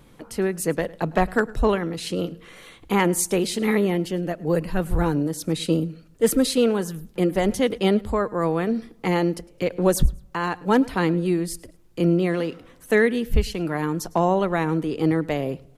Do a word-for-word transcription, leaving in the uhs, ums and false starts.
to exhibit a Becker puller machine and stationary engine that would have run this machine. This machine was invented in Port Rowan, and it was at one time used in nearly thirty fishing grounds all around the Inner Bay.